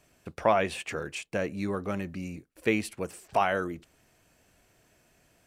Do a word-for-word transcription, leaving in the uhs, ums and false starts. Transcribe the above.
surprise, church, that you are going to be faced with fiery